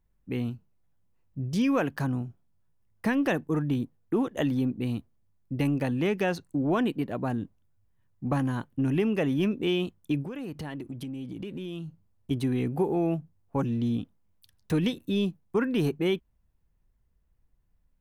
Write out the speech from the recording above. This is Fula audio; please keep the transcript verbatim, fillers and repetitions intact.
ɓe diwal Kano kangal ɓurdi ɗuɗal yimɓe dengal Lagos woni ɗiɗaɓal bana no limgal yimɓe e gure hitande ujineje ɗiɗi e joweego'o holli to liƴƴi ɓurdi heɓeeki